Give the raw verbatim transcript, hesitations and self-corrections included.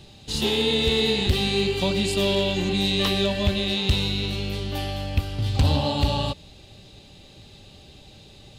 거기서 우리 영혼이